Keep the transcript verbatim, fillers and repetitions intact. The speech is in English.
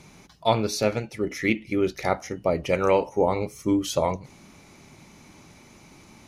On the seventh retreat he was captured by General Huang Fu Song.